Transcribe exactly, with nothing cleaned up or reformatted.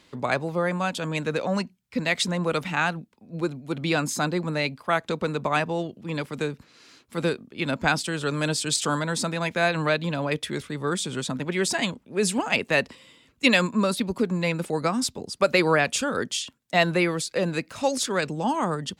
the Bible very much. I mean, the, the only connection they would have had would would be on Sunday when they cracked open the Bible, you know, for the for the you know pastor's or the minister's sermon or something like that, and read you know like two or three verses or something. But you were saying was right that you know most people couldn't name the four Gospels, but they were at church, and they were and the culture at large